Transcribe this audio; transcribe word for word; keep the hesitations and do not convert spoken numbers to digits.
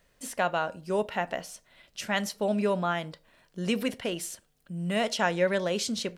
Discover your purpose, transform your mind, live with peace, nurture your relationship